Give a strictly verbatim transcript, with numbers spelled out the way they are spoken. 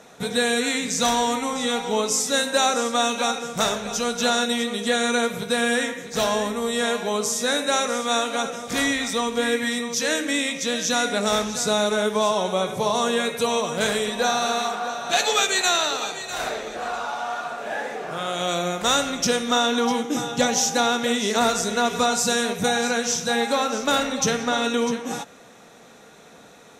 بده ای زانوی قصه در بغل همچو جنین گرفته ای زانوی قصه در بغل خیز و ببین چه میکشد همسر با وفای تو حیدر بگو ببینم من که ملول گشتمی از نفس فرشتگان من که ملول